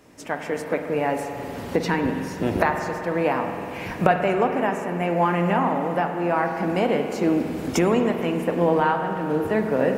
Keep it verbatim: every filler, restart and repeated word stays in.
structure as quickly as the Chinese. Mm-hmm. That's just a reality. But they look at us and they want to know that we are committed to doing the things that will allow them to move their goods